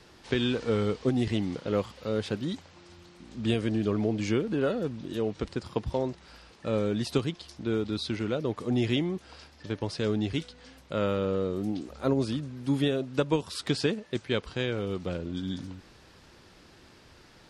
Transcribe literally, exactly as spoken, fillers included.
s'appelle euh, Onirim. Alors, euh, Shadi, bienvenue dans le monde du jeu déjà, et on peut peut-être reprendre euh, l'historique de, de ce jeu-là. Donc, Onirim, ça fait penser à onirique. Euh, allons-y, d'où vient d'abord ce que c'est, et puis après, euh, bah, l...